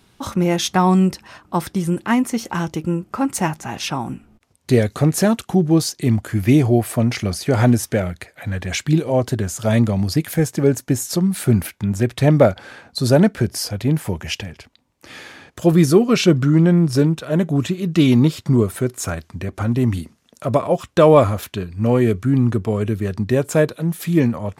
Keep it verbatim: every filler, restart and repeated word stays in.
noch mehr staunend auf diesen einzigartigen Konzertsaal schauen. Der Konzertkubus im Cuvée-Hof von Schloss Johannisberg, einer der Spielorte des Rheingau Musikfestivals bis zum fünften September. Susanne Pütz hat ihn vorgestellt. Provisorische Bühnen sind eine gute Idee, nicht nur für Zeiten der Pandemie. Aber auch dauerhafte, neue Bühnengebäude werden derzeit an vielen Orten